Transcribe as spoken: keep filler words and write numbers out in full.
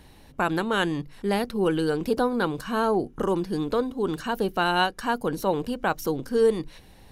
ปาล์มน้ำมันและถั่วเหลืองที่ต้องนำเข้ารวมถึงต้นทุนค่าไฟฟ้าค่าขนส่งที่ปรับสูงขึ้น